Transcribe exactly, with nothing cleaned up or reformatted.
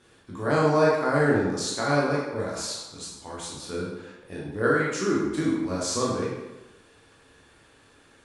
The ground like iron and the sky like brass, as the parson said, and very true, too, last Sunday.